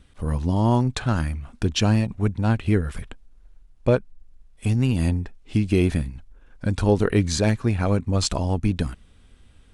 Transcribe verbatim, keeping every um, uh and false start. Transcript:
For a long time the giant would not hear of it, but in the end he gave in, and told her exactly how it must all be done.